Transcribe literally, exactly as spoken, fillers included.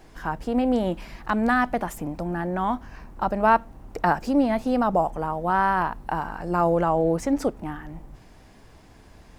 ค่ะพี่ไม่มีอำนาจไปตัดสินตรงนั้นเนาะเอาเป็นว่าพี่มีหน้าที่มาบอกเราว่าเราเราสิ้นสุดงาน